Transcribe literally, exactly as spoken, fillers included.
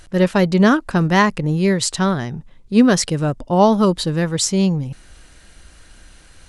But if I do not come back in a year's time, you must give up all hopes of ever seeing me."